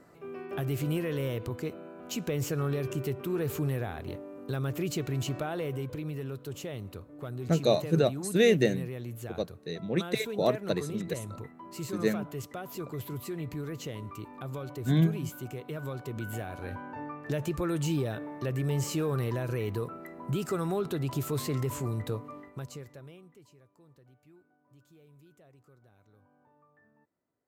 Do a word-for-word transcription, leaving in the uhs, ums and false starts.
A definire le epoche ci pensano le architetture funerarie. La matrice principale è dei primi dell'Ottocento, quando il なんか cimitero 普 di 段スウェー Udine デ viene ンとかっ realizzato, て森 ma っ al て suo 結構あっ interno たりす con るん il ですか？ tempo si 自 sono 然。fatte spazio costruzioni più recenti, a volte うん。 futuristiche e a volte bizzarre. La tipologia, la dimensione e l'arredo dicono molto di chi fosse il defunto, ma certamente ci racconta di più di chi è in vita a ricordarlo.